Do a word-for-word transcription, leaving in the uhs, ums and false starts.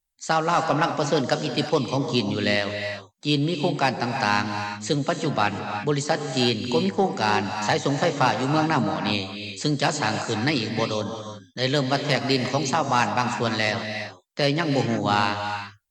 ชาวลาวกำลังเผชิญกับอิทธิพลของจีนอยู่แล้วจีนมีโครงการต่างๆซึ่งปัจจุบันบริษัทจีนก็มีโครงการสายส่งไฟฟ้าอยู่เมืองหน้าหมอนี้ซึ่งจะสร้างขึ้นในอีกบ่ดนได้เริ่มวัดแทกดินของชาวบ้านบางส่วนแล้วแต่ยังบ่ฮู้ว่า